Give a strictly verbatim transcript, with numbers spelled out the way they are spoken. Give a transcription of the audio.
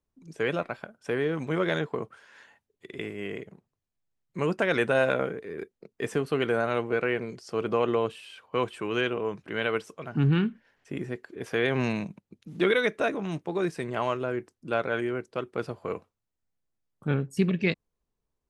Se ve la raja, se ve muy bacán el juego. Eh, Me gusta caleta eh, ese uso que le dan a los V R, en, sobre todo en los juegos shooter o en primera persona. Ujú. Sí, se, se ve. mm, Yo creo que está como un poco diseñado la, vir- la realidad virtual para esos juegos. Claro. Sí, porque